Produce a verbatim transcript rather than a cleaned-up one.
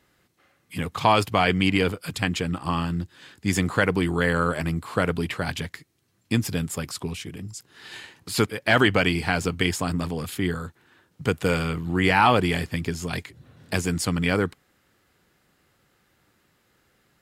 you know, caused by media attention on these incredibly rare and incredibly tragic incidents like school shootings. So everybody has a baseline level of fear. But the reality, I think, is like, as in so many other